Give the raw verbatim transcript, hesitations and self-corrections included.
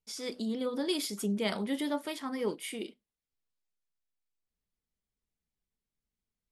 是遗留的历史景点，我就觉得非常的有趣。